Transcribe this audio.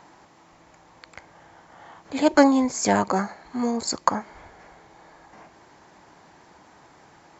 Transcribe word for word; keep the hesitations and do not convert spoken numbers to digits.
лего ниндзяго музыка